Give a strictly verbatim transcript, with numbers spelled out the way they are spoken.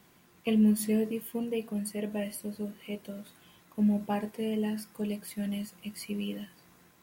El museo difunde y conserva estos objetos como parte de las colecciones exhibidas.